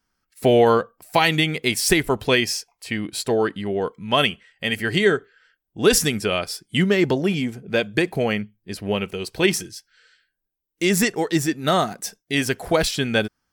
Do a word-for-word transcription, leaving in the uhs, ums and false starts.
for finding a safer place to store your money. And if you're here listening to us, you may believe that Bitcoin is one of those places. Is it or is it not? Is a question that